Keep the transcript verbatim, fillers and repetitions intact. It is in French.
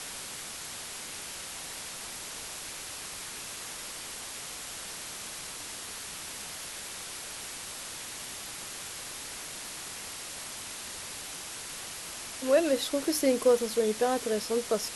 Ouais, mais je trouve que c'est une conversation hyper intéressante parce